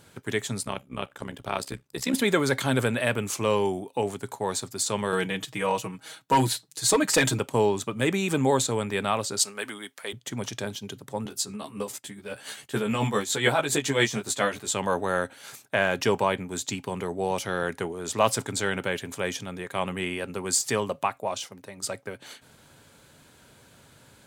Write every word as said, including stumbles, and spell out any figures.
the predictions not, not coming to pass. It, it seems to me there was a kind of an ebb and flow over the course of the summer and into the autumn, both to some extent in the polls, but maybe even more so in the analysis. And maybe we paid too much attention to the pundits and not enough to the to the numbers. So you had a situation at the start of the summer where uh, Joe Biden was deep underwater. There was lots of concern about inflation and the economy, and there was still the backwash from things like the